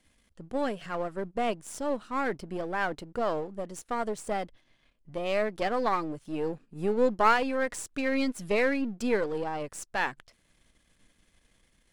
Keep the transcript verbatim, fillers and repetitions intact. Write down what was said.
The boy, however, begged so hard to be allowed to go that his father said, "There, get along with you. You will buy your experience very dearly, I expect."